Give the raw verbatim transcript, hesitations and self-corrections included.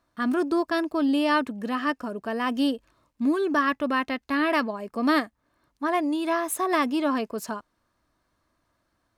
हाम्रो दोकानको लेआउट ग्राहकहरूका लागि मूल बाटोबाट टाढा भएकोमा मलाई निराशा लागिरहेको छ।